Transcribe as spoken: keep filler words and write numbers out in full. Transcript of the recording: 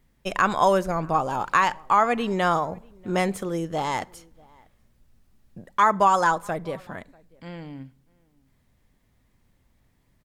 I'm always going to ball out. I already know mentally that our ball outs are different. Mm.